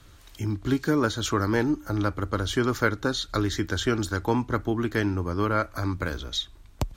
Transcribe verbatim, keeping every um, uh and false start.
Implica l'assessorament en la preparació d'ofertes a licitacions de compra pública innovadora a empreses.